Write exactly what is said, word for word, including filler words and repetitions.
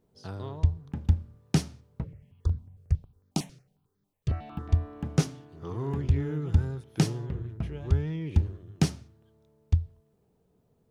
Uh, oh, you have been waiting.